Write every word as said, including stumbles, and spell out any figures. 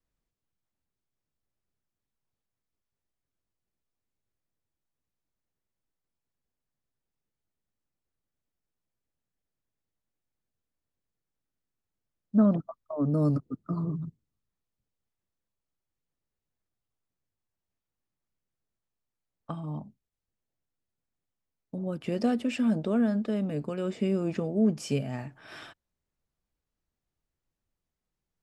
No, no, no, no, no. 哦，我觉得就是很多人对美国留学有一种误解，